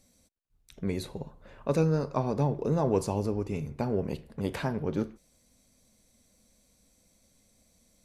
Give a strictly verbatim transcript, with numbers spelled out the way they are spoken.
没错。哦，但是哦，但我那我知道这部电影，但我没没看过，就